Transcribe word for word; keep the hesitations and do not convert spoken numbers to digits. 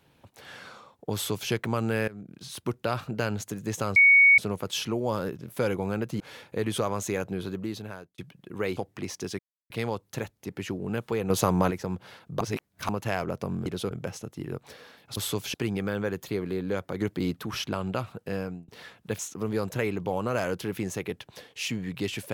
Och så försöker man eh, spurta den distansen för att slå föregångande tid. Det är ju så avancerat nu så det blir sån här typ race-topplistor. Så det kan ju vara trettio personer på en och samma liksom, bas kan man tävla att de är så bästa tid. Och så springer med en väldigt trevlig löpargrupp i Torslanda. Eh, där vi har en trailerbana där och jag tror det finns säkert tjugo till tjugofem